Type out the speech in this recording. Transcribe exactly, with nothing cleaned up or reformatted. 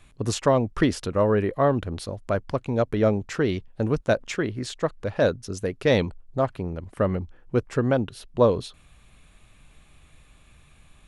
But the strong priest had already armed himself by plucking up a young tree, and with that tree he struck the heads as they came, knocking them from him with tremendous blows.